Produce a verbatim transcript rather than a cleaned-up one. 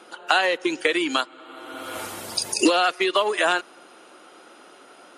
آية كريمة، وفي ضوئها